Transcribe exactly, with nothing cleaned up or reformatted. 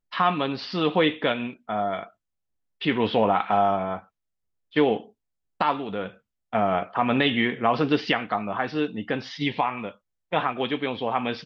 他们是会跟呃，譬如说了呃，就大陆的呃，他们内娱，然后甚至香港的，还是你跟西方的，跟韩国就不用说，他们是